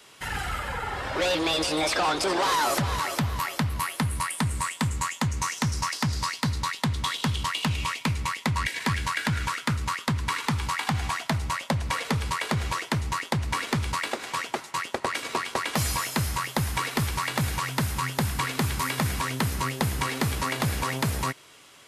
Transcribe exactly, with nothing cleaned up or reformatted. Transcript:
Rave Nation has gone too wild.